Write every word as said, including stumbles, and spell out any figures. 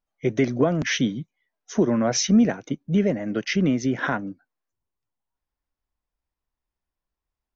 e del Guangxi furono assimilati divenendo cinesi Han.